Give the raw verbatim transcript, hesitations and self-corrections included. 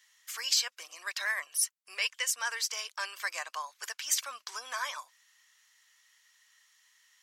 Free shipping and returns. Make this Mother's Day unforgettable with a piece from Blue Nile.